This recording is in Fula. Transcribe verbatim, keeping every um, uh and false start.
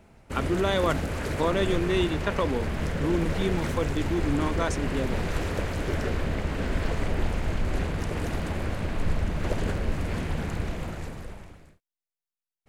Abdoulaye Wade horejo leydi Tatoɓo rumtimo fodde duuɓi nogas e jeegom.